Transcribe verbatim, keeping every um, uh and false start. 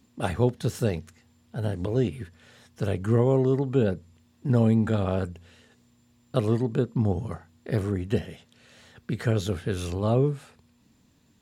I hope to think, and I believe, that I grow a little bit knowing God a little bit more every day because of his love